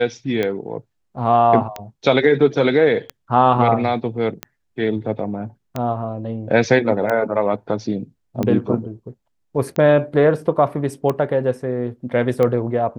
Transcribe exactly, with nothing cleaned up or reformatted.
ऐसी है वो। हाँ कि हाँ चल गए तो चल गए, हाँ हाँ वरना तो फिर खेल खत्म है। हाँ हाँ नहीं। ऐसा ही लग रहा है हैदराबाद का सीन अभी बिल्कुल तो। बिल्कुल। उसमें प्लेयर्स तो काफ़ी विस्फोटक है, जैसे ट्रेविस ओडे हो गया,